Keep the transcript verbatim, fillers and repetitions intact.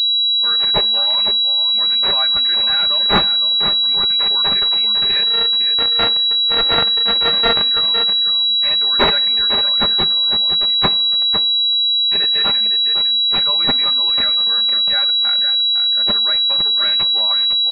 or if it's long, more than five hundred in adults, or more than four hundred fifty in kids, syndrome, and or secondary diagnosis for long people. In addition, in addition, you should always be on the lookout for a Brugada pattern. That's a right bundle branch block